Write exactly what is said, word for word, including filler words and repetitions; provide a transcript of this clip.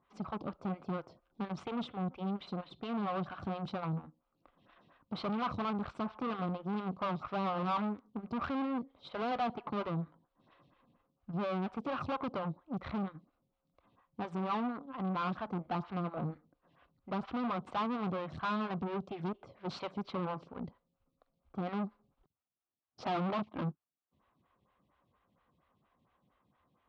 שיחות אותנטיות לנושאים משמעותיים שמשפיעים על אורך החיים שלנו. בשנים האחרונות נחשפתי למנהיגים מכל רחבי העולם עם תוכן שלא ידעתי קודם, ורציתי לחלוק אותו איתכם. אז היום אני מארחת את דפנה המון. דפנה מרצה ומדריכה לבריאות טבעית ושפית של רול פוד. תהנו. שלום דפנה.